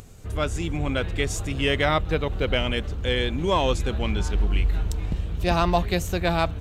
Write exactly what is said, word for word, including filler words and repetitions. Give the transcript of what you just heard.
Etwa siebenhundert Gäste hier gehabt, Herr Doktor Bernet, äh, nur aus der Bundesrepublik. Wir haben auch Gäste gehabt